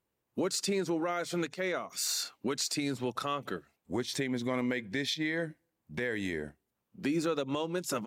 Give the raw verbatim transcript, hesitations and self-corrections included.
Which teams will rise from the chaos? Which teams will conquer? Which team is going to make this year their year? These are the moments of